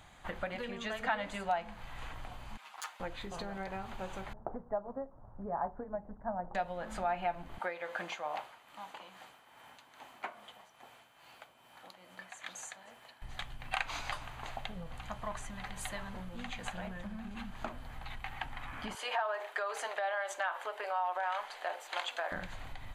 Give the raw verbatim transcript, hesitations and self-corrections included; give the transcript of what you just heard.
But if you just kind of do like... Like she's doing right now, that's okay. Just doubled it? Yeah, I pretty much just kind of like double it so I have greater control. Okay. Just put it this inside. Approximately seven mm-hmm. inches, right? Mm-hmm. You see how it goes in better and it's not flipping all around? That's much better.